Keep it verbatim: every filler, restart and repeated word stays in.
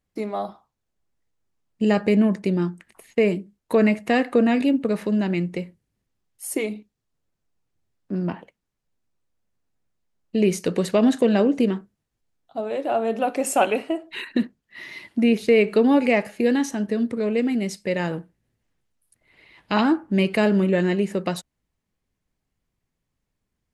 Última. La penúltima. C. Conectar con alguien profundamente. Sí. Vale. Listo, pues vamos con la última. A ver, a ver lo que sale. Dice, ¿cómo reaccionas ante un problema inesperado? A. Me calmo y lo analizo paso